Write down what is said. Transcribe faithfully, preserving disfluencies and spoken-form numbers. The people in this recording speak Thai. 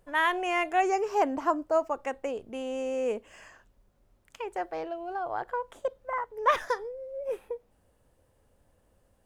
นั่นเนี่ยก็ยังเห็นทำตัวปกติดีใครจะไปรู้หรอว่าเขาคิดแบบนั้น